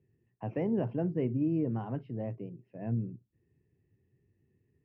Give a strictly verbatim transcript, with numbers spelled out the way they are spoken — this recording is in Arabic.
هتلاقي إن الأفلام زي دي ما عملش زيها تاني، فاهم؟